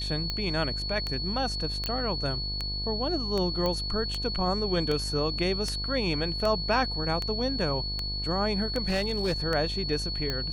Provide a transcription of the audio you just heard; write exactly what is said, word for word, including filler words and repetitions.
reaction, being unexpected, must have startled them, for one of the little girls perched upon the windowsill gave a scream and fell backward out the window, drawing her companion with her as she disappeared.